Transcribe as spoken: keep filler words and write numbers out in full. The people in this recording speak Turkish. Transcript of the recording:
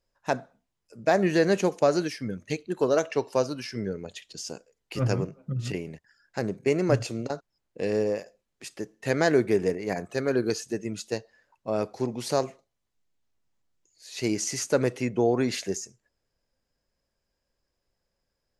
Ha, ben üzerine çok fazla düşünmüyorum. Teknik olarak çok fazla düşünmüyorum açıkçası Hı hı, kitabın hı hı, şeyini. Hani benim hı. açımdan e, işte temel ögeleri, yani temel ögesi dediğim işte e, kurgusal şeyi, sistematiği doğru işlesin.